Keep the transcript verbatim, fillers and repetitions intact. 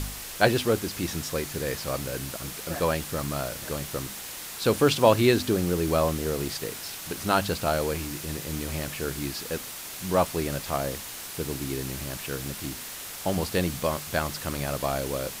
I just wrote this piece in Slate today, so I'm I'm, I'm going from uh, going from. So first of all, he is doing really well in the early states, but it's not just Iowa. He, in, in New Hampshire, he's at roughly in a tie for the lead in New Hampshire, and if he almost any bounce coming out of Iowa